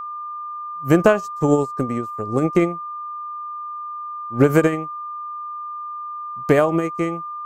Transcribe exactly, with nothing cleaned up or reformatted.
Vintage tools can be used for linking, riveting, bail making,